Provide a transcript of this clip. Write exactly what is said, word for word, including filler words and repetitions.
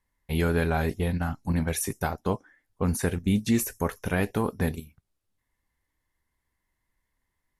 En de la Jena Universitato konserviĝis portreto de li.